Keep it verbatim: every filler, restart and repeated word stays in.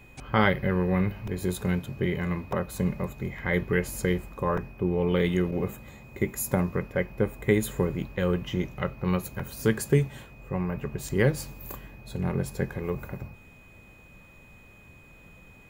Hi everyone, this is going to be an unboxing of the Hybris Safeguard dual layer with kickstand protective case for the L G Optimus F sixty from MetroPCS. So now let's take a look at them.